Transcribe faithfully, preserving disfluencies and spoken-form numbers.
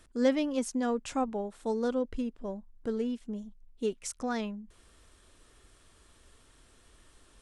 "Living is no trouble for little people, believe me," he exclaimed.